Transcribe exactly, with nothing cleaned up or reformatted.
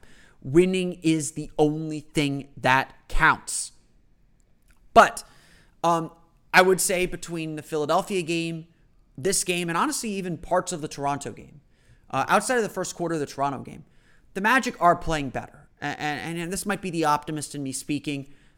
Winning is the only thing that counts. But um, I would say between the Philadelphia game, this game, and honestly even parts of the Toronto game, uh, outside of the first quarter of the Toronto game, the Magic are playing better. And, and, and this might be the optimist in me speaking.